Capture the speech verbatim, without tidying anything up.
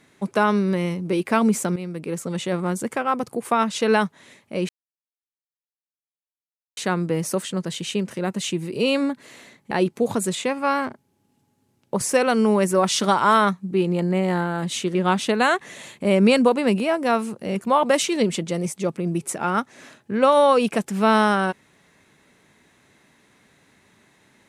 אותם בעיקר מסמים בגיל עשרים ושבע, זה קרה בתקופה שלה, שם בסוף שנות ה-שישים, תחילת ה-שבעים, ההיפוך הזה שבע, עושה לנו איזו השראה בענייני השירירה שלה. מי אנד בובי מגיע, אגב, כמו הרבה שירים שג'ניס ג'ופלין ביצעה, לא היא כתבה